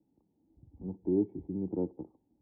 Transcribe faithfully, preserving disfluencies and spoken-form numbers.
настоящий синий трактор